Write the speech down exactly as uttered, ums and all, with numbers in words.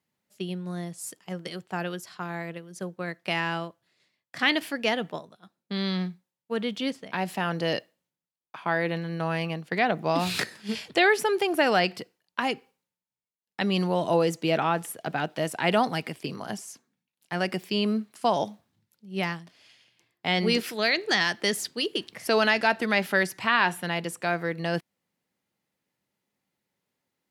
Seamless. I l thought it was hard, it was a workout. Kind of forgettable, though. Mm. What did you think? I found it hard and annoying and forgettable. There were some things I liked. I I mean, we'll always be at odds about this. I don't like a themeless. I like a theme full. Yeah. And we've learned that this week. So when I got through my first pass and I discovered no